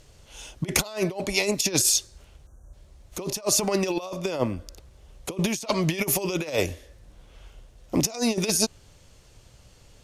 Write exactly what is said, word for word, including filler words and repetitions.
Be kind. Don't be anxious. Go tell someone you love them. Go do something beautiful today. I'm telling you, this is